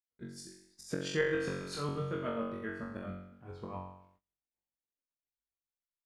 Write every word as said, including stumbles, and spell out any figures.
share this episode with them. I'd love to hear from them as well.